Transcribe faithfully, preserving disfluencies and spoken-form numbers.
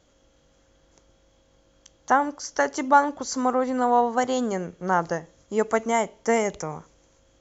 там кстати банку смородинового варенья надо ее поднять до этого